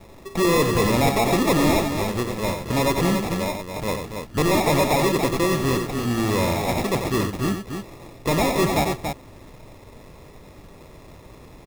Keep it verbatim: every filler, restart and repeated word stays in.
Comment